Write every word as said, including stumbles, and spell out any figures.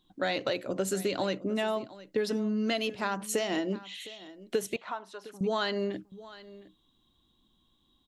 right? Like, oh, this is the only, no, there's many paths in. This becomes just one, one